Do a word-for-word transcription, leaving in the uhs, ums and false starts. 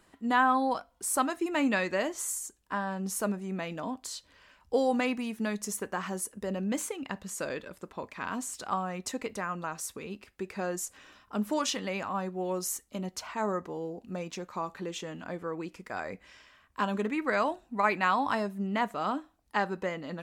Now, some of you may know this, and some of you may not. Or maybe you've noticed that there has been a missing episode of the podcast. I took it down last week because, unfortunately, I was in a terrible major car collision over a week ago. And I'm going to be real, right now, I have never, ever been in a